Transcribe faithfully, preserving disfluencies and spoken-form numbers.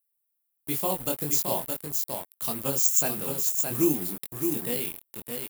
Before Birkenstock, Birkenstock, Converse sandals ruled today, today.